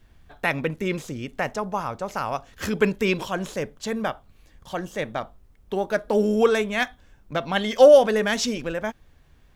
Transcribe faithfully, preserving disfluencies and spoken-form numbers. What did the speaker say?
แต่งเป็นธีมสีแต่เจ้าบ่าวเจ้าสาวอ่ะคือเป็นธีมคอนเซปต์เช่นแบบคอนเซปต์แบบตัวการ์ตูนอะไรเงี้ยแบบมาริโอไปเลยไหมฉีกไปเลยไหม